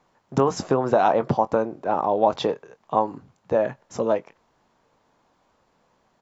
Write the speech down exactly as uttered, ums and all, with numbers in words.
those films that are important uh I'll watch it um there so like